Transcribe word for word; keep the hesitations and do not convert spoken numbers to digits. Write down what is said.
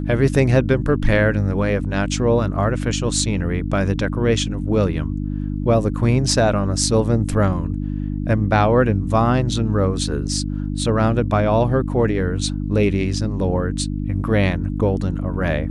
Everything had been prepared in the way of natural and artificial scenery by the decoration of William, while the Queen sat on a sylvan throne, embowered in vines and roses, surrounded by all her courtiers, ladies, and lords in grand golden array.